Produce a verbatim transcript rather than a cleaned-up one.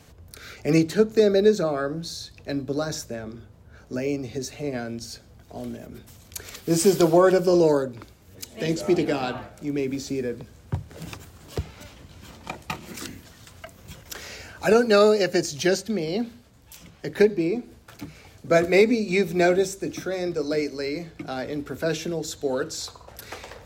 And he took them in his arms and blessed them, laying his hands on them. This is the word of the Lord. Thanks be to God. You may be seated. I don't know if it's just me. It could be. But maybe you've noticed the trend lately uh, in professional sports